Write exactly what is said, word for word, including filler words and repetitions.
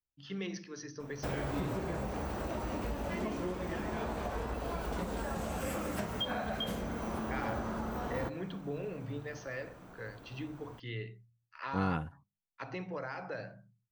E que mês que vocês estão pensando em vir? Cara, é muito bom vir nessa época. Te digo porque a, Ah, a temporada